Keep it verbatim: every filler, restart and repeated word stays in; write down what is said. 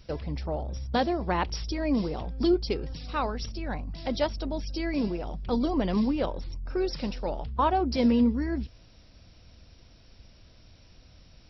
controls, leather-wrapped steering wheel, Bluetooth, power steering, adjustable steering wheel, aluminum wheels, cruise control, auto-dimming rear view.